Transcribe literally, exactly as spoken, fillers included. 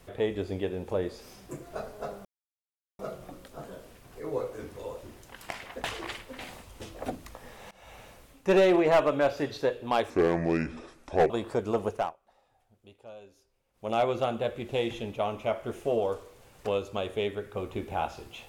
page doesn't get in place. It wasn't important. Today we have a message that my family probably could live without, because when I was on deputation, John chapter four was my favorite go-to passage.